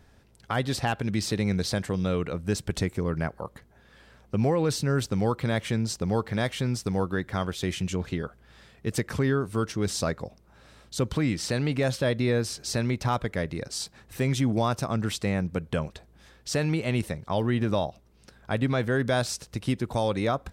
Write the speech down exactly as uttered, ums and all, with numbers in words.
I just happen to be sitting in the central node of this particular network. The more listeners, the more connections, the more connections, the more great conversations you'll hear. It's a clear, virtuous cycle. So please send me guest ideas, send me topic ideas, things you want to understand but don't. Send me anything. I'll read it all. I do my very best to keep the quality up,